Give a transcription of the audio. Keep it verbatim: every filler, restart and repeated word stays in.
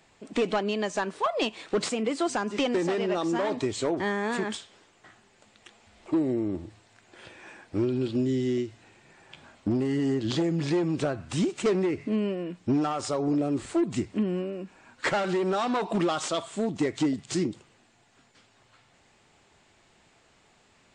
teto anena zany foany e ohatr'izay indray zao zany tena tenenina aminao de zao tsotra ny ny lemlemindradity ane nazahoana ny fody ka le namako lasa fody akehitriny